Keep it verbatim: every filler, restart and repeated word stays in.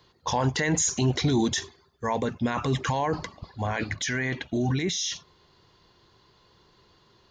Contents include Robert Mapplethorpe, Margaret Urlich,